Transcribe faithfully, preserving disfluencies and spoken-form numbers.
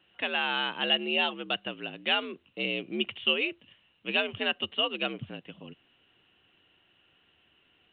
על, ה, על הנייר ובטבלה, גם אה, מקצועית וגם מבחינת תוצאות וגם מבחינת יכולת.